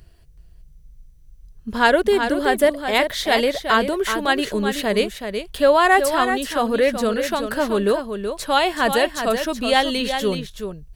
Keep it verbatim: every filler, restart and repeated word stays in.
ভারতের দুহাজার এক সালের আদমশুমারি অনুসারে খেরওয়ারা ছাউনি শহরের জনসংখ্যা হল ছয় হাজার ছশো বিয়াল্লিশ জন।